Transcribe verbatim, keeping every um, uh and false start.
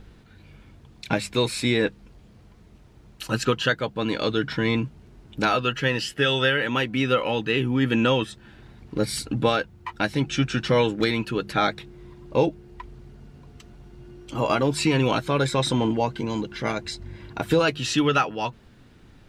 I still see it. Let's go check up on the other train. That other train is still there. It might be there all day. Who even knows? Let's. But I think Choo Choo Charles waiting to attack. Oh. Oh, I don't see anyone. I thought I saw someone walking on the tracks. I feel like you see where that walk.